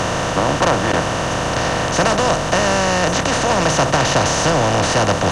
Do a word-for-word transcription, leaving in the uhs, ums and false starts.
É um prazer. Senador, é, de que forma essa taxação anunciada por